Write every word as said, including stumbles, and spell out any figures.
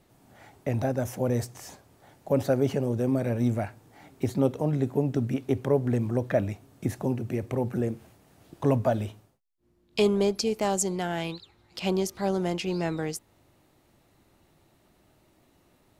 and other forests, conservation of the Mara River is not only going to be a problem locally, it's going to be a problem globally. In mid two thousand nine, Kenya's parliamentary members